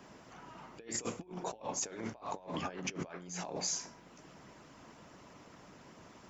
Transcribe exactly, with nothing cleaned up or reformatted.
There is a food court selling Bak Kwa behind Giovanni's house.